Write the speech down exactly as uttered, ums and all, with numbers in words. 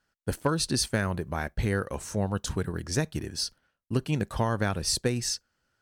The first is founded by a pair of former Twitter executives looking to carve out a space